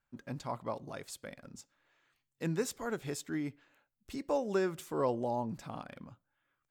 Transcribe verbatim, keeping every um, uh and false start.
and talk about lifespans. In this part of history, people lived for a long time.